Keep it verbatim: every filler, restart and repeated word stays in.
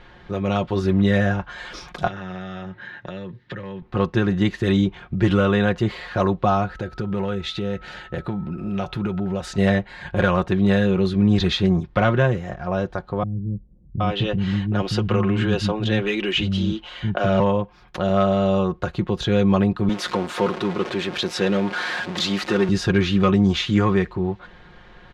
znamená po zimě a, a, a pro, pro ty lidi, kteří bydleli na těch chalupách, tak to bylo ještě jako na tu dobu vlastně relativně rozumné řešení. Pravda je, ale taková, že nám se prodlužuje samozřejmě věk dožití, a, a, taky potřebuje malinko víc komfortu, protože přece jenom dřív ty lidi se dožívali nižšího věku.